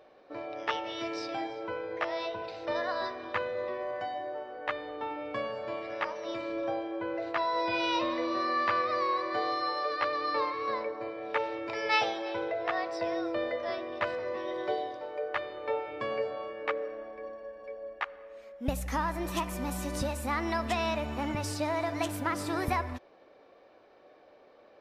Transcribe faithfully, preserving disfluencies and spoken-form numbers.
Missed calls and text messages, I know better than this. Should've laced my shoes up.